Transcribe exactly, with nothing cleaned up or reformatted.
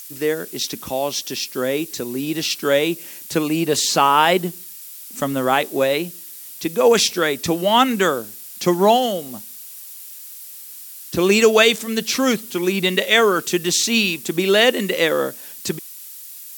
there is to cause to stray, to lead astray, to lead aside from the right way, to go astray, to wander, to roam, to lead away from the truth, to lead into error, to deceive, to be led into error, to be